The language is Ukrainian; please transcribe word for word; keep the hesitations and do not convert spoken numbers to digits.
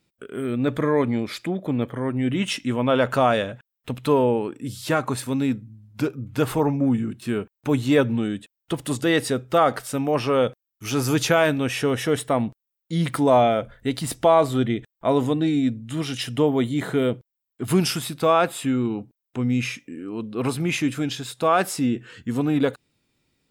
неприродню штуку, неприродню річ, і вона лякає. Тобто, якось вони д- деформують, поєднують. Тобто, здається, так, це може вже звичайно, що щось там ікла, якісь пазурі, але вони дуже чудово їх в іншу ситуацію поміщ... розміщують в іншій ситуації, і вони лякають.